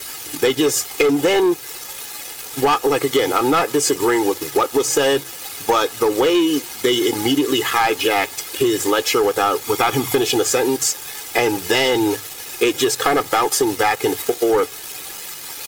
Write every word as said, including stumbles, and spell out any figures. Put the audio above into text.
They just, and then, like again, I'm not disagreeing with what was said, but the way they immediately hijacked his lecture without without him finishing a sentence, and then it just kind of bouncing back and forth